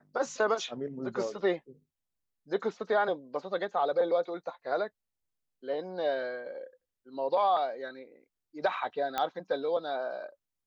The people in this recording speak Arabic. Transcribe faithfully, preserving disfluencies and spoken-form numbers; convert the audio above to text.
بس يا باشا، امين دي مزدوج. قصتي. دي قصتي يعني ببساطه، جت على بالي الوقت قلت احكيها لك، لان آه، الموضوع يعني يضحك، يعني عارف انت اللي هو انا